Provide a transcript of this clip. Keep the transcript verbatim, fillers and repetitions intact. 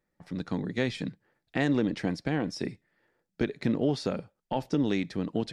from the congregation and limit transparency, but it can also often lead to an